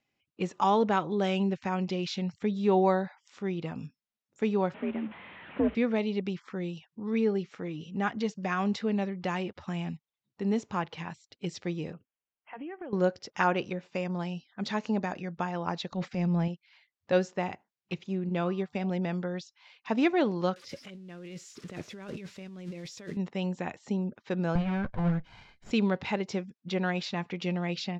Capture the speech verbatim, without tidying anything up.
is all about laying the foundation for your freedom, for your freedom. So if you're ready to be free, really free, not just bound to another diet plan, then this podcast is for you. Have you ever looked out at your family? I'm talking about your biological family, those that, if you know your family members, have you ever looked and noticed that throughout your family there are certain things that seem familiar or seem repetitive generation after generation?